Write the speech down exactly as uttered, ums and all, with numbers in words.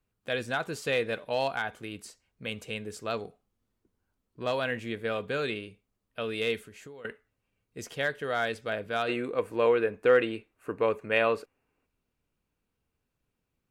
That is not to say that all athletes maintain this level. Low energy availability, L E A for short, is characterized by a value of lower than thirty for both males